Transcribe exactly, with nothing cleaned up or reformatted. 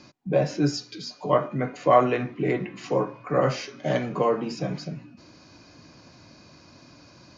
Bassist Scott MacFarlane played for Crush and Gordie Sampson.